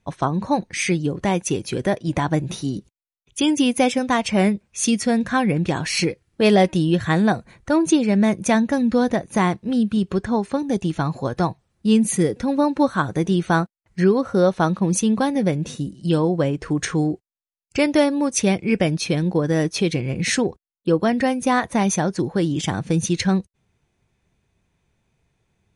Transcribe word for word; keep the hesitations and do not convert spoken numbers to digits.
防控是有待解决的一大问题。经济再生大臣西村康人表示，为了抵御寒冷，冬季人们将更多的在密闭不透风的地方活动，因此通风不好的地方如何防控新冠的问题尤为突出。针对目前日本全国的确诊人数，有关专家在小组会议上分析称，